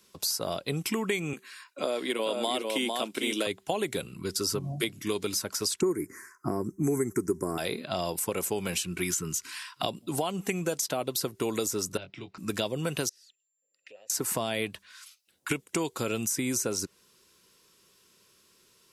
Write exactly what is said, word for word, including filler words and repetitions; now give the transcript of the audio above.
Uh, including, uh, you know, a marquee, uh, you know, a marquee company like Polygon, which is a big global success story, um, moving to Dubai uh, for aforementioned reasons. Um, one thing that startups have told us is that, look, the government has classified cryptocurrencies as